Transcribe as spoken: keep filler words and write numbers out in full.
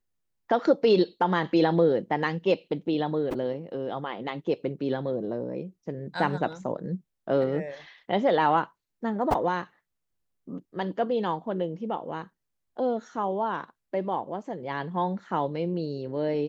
ก็คือปีประมาณปีละหมื่นแต่นางเก็บเป็นปีละหมื่นเลยเออเอาใหม่นางเก็บเป็นปีละหมื่นเลยฉันอ่าฮะจำสับสน เอเออ อแล้วเสร็จแล้วอ่ะนางก็บอกว่ามันก็มีน้องคนหนึ่งที่บอกว่า เออเขาอะไปบอกว่าสัญญาณห้องเขาไม่มีเว้ย